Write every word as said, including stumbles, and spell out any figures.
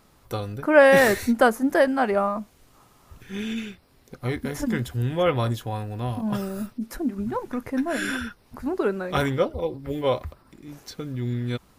다는데? 그래 진짜 진짜 옛날이야. 아이, 아이스크림 정말 많이 좋아하는구나. 어, 이천육 년 그렇게 옛날인가? 그 정도 옛날인가? 아닌가? 어, 뭔가 이천육 년